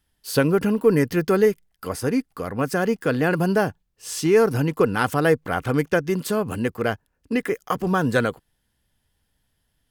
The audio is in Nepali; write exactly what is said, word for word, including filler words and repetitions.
सङ्गठनको नेतृत्वले कसरी कर्मचारी कल्याणभन्दा सेयरधनीको नाफालाई प्राथमिकता दिन्छ भन्ने कुरा निकै अपमानजनक हो।